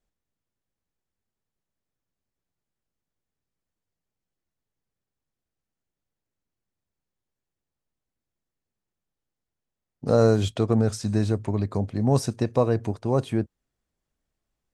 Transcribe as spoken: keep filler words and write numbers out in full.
Euh, je te remercie déjà pour les compliments. C'était pareil pour toi. Tu es